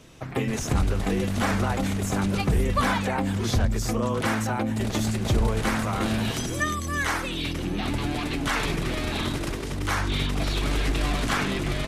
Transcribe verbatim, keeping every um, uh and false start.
It's time to live my life, it's time to live my die. Wish I could slow down time and just enjoy the climb. No mercy! I'm the one to give it. I swear to God,